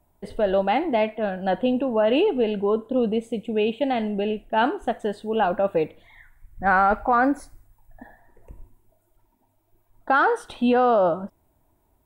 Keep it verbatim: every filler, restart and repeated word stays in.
fellow man that uh, nothing to worry, will go through this situation and will come successful out of it. Uh, const, canst hear